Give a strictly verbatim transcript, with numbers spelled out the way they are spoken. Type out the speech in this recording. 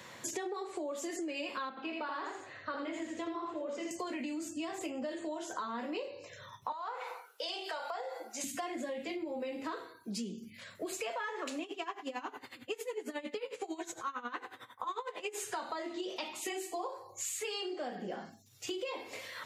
System of forces में आपके पास हमने सिस्टम ऑफ फोर्सेस को रिड्यूस किया सिंगल फोर्स आर में और एक कपल जिसका रिजल्टेंट मोमेंट था जी। उसके बाद हमने क्या किया, इस रिजल्टेंट फोर्स आर और इस कपल की एक्सेस को सेम कर दिया, ठीक है।